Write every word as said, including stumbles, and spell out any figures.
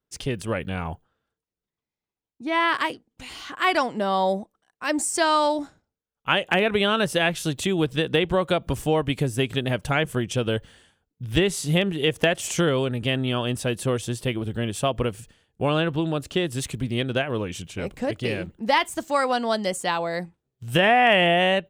kids right now. Yeah, I I don't know. I'm so... I, I got to be honest, actually, too, with it. They broke up before because they didn't have time for each other. This, him, if that's true, and again, you know, inside sources, take it with a grain of salt, but if Orlando Bloom wants kids, this could be the end of that relationship. It could again. be. That's the four one one this hour. That